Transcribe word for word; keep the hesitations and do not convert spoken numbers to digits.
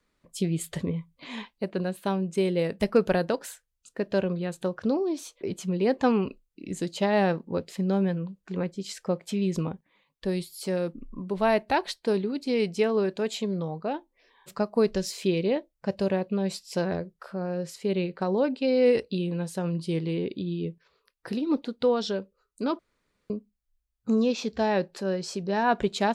активистами. Это на самом деле такой парадокс, с которым я столкнулась этим летом, изучая вот феномен климатического активизма. То есть бывает так, что люди делают очень много в какой-то сфере, которая относится к сфере экологии и на самом деле и к климату тоже, но не считают себя причастными